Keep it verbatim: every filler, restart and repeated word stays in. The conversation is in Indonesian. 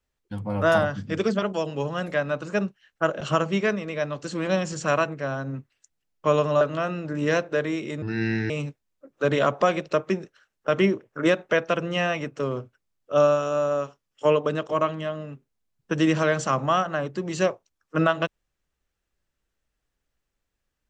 Nah, kalau Nah, Karvi. itu kan sebenarnya bohong-bohongan kan. Nah, terus kan Har- Harvey kan ini kan waktu sebelumnya kan ngasih saran kan. Kalau ngelakukan dilihat dari ini dari apa gitu, tapi tapi lihat patternnya gitu. Eh kalau banyak orang yang terjadi hal yang sama, nah itu bisa menangkan